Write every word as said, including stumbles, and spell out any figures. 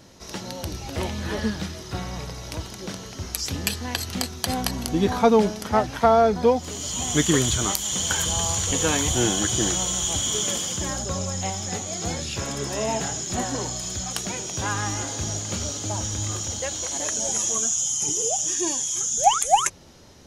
이게 카도 카, 카도 느낌이 괜찮아. 괜찮아요? 응, 느낌이.